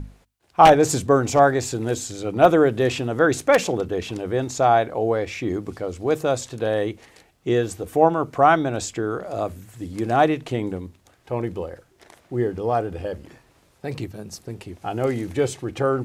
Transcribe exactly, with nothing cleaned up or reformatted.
Hi, this is Bern Sargis, and this is another edition, a very special edition of Inside O S U, because with us today is the former Prime Minister of the United Kingdom, Tony Blair. We are delighted to have you. Thank you, Vince. Thank you. I know you've just returned